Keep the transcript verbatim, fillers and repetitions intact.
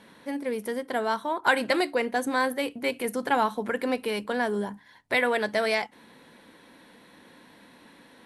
Entrevistas de trabajo. Ahorita me cuentas más de, de qué es tu trabajo porque me quedé con la duda. Pero bueno, te voy a,